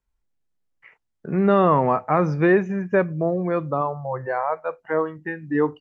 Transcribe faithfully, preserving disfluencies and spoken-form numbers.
Não, a- às vezes é bom eu dar uma olhada para eu entender o que